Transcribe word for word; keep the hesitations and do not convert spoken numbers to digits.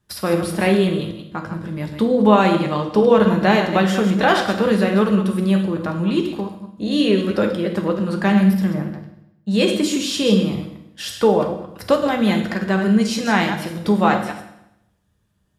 в своем строении, как, например, туба или валторна, да, это большой метраж, который завернут в некую там улитку, и в итоге это вот музыкальный инструмент. Есть ощущение, что в тот момент, когда вы начинаете вдувать